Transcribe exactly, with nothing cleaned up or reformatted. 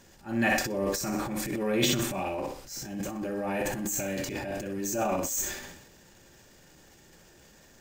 a network, some configuration files, and on the right hand side you have the results.